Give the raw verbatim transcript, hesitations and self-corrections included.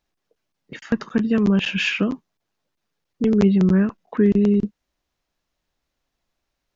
Ifatwa ry'amashusho n'imirimo yo kuritoza.